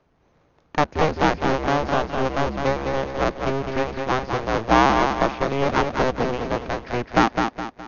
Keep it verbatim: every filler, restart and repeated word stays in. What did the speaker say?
Especially after the country trap.